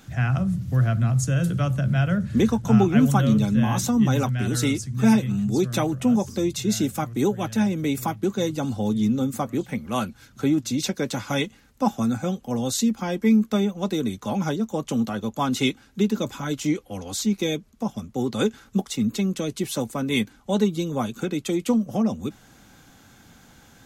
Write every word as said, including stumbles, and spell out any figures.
或者美國國務院發言人馬修米勒表示，佢係唔會就中國對此事發表或者係未發表嘅任何言論發表評論。佢要指出嘅就係，北韓向俄羅斯派兵對我哋嚟講係一個重大嘅關切。呢啲嘅派駐俄羅斯嘅北韓部隊目前正在接受訓練，我哋認為佢哋最終可能會